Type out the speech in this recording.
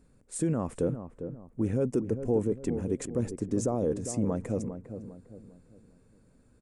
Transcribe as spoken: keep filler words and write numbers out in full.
Soon after, we heard that the poor victim had expressed a desire to see my cousin.